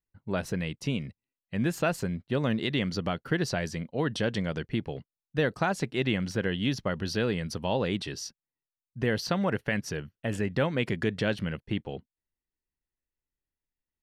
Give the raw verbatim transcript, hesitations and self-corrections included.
Lesson eighteen. In this lesson, you'll learn idioms about criticizing or judging other people. They are classic idioms that are used by Brazilians of all ages. They are somewhat offensive, as they don't make a good judgment of people.